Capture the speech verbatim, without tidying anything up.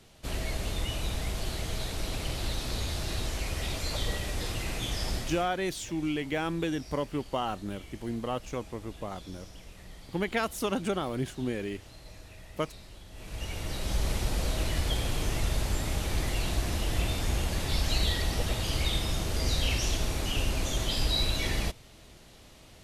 Appoggiare sulle gambe del proprio partner, tipo in braccio al proprio partner. Come cazzo ragionavano i Sumeri? Fat-